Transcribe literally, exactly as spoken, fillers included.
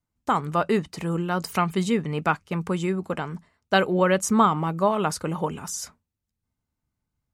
Mattan var utrullad framför Junibacken på Djurgården där årets mammagala skulle hållas.